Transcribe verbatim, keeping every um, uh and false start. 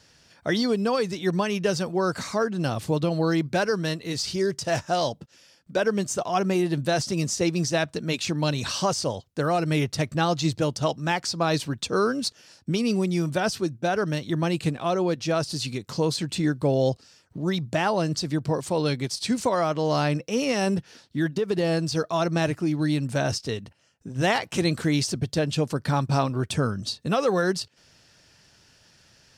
Are you annoyed that your money doesn't work hard enough? Well, don't worry. Betterment is here to help. Betterment's the automated investing and savings app that makes your money hustle. Their automated technology is built to help maximize returns, meaning when you invest with Betterment, your money can auto-adjust as you get closer to your goal, rebalance if your portfolio gets too far out of line, and your dividends are automatically reinvested. That can increase the potential for compound returns. In other words,